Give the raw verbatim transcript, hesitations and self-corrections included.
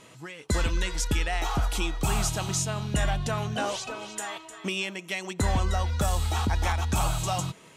Where them niggas get at? Can you please tell me something that I don't know? Me and the gang, we going loco. I got a cold flow.